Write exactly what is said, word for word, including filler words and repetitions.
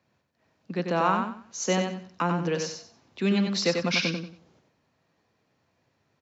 джи ти эй San Andreas. Тюнинг всех машин.